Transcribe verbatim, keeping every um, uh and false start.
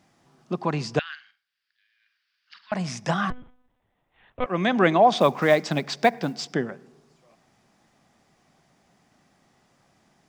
Look what he's done. Look what he's done. But remembering also creates an expectant spirit.